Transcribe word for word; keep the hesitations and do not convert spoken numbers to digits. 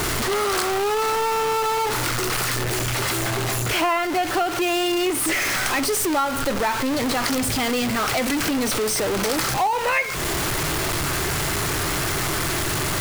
Panda cookies! I just love the wrapping in Japanese candy and how everything is resealable. Oh my...